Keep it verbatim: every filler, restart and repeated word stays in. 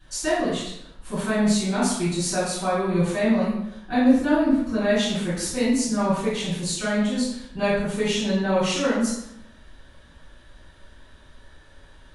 Established, for famous you must be to satisfy all your family, and with no inclination for expense, no affection for strangers, no profession and no assurance,